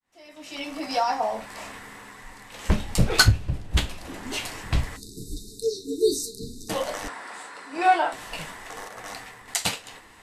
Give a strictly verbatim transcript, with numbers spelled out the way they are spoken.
Two for shooting through the eye hole. You're not.